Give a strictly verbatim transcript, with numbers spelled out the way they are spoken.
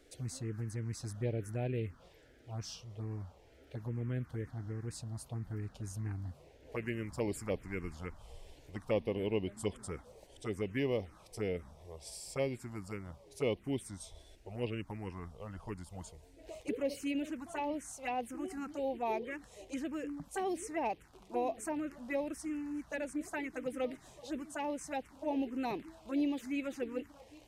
My się będziemy się zbierać dalej, aż do tego momentu, jak na Białorusi nastąpią jakieś zmiany. Powinien cały świat wiedzieć, że dyktator robi co chce. Chce zabiwa, chce sadzić w jedzenie, chce odpuścić, pomoże, nie pomoże, ale chodzić musi. I prosimy, żeby cały świat zwrócił na to uwagę i żeby cały świat, bo same Białorusini teraz nie w stanie tego zrobić, żeby cały świat pomógł nam, bo niemożliwe, żeby